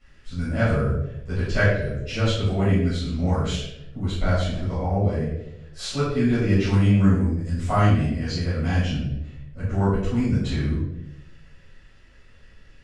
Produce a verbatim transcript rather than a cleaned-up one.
than ever, the detective, just avoiding Missus Morse, who was passing through the hallway, slipped into the adjoining room and finding, as he had imagined, a door between the two,